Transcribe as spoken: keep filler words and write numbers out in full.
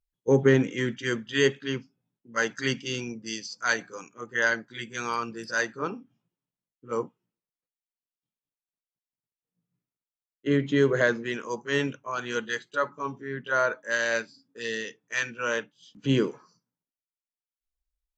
Open YouTube directly by clicking this icon. Okay, I'm clicking on this icon. Look, YouTube has been opened on your desktop computer as a Android view.